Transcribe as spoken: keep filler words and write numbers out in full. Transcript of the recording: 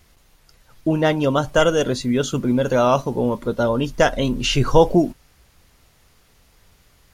Un año más tarde recibió su primer trabajo como protagonista en "Jigoku".